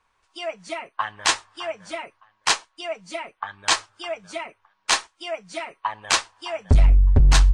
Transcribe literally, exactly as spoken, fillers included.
You're a jerk. I know. You're a jerk. You're a jerk. I know. You're a jerk. You're a jerk. I know. You're a jerk.